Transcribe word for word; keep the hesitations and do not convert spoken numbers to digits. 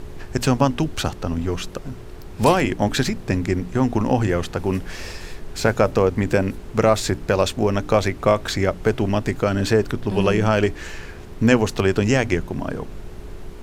Että se on vaan tupsahtanut jostain. Vai onko se sittenkin jonkun ohjausta, kun sä katsoit, miten Brassit pelasi vuonna kahdeksankymmentäkaksi ja Petu Matikainen seitsemänkymmentäluvulla mm. ihaili Neuvostoliiton jääkiekkomaajoukkoa.